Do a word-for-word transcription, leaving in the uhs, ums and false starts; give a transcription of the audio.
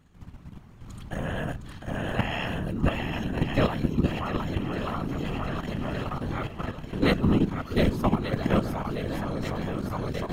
เล่นสอนเล่นสอนเล่นสอนเล่นสอน